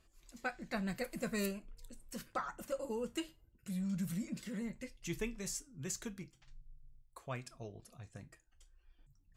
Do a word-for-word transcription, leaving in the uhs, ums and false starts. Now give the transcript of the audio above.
But the part of the earth, beautifully integrated. Do you think this this could be quite old? I think.